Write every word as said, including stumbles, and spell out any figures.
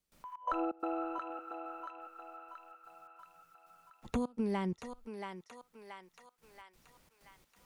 Burgenland, Burgenland, Burgenland, Burgenland, Burgenland.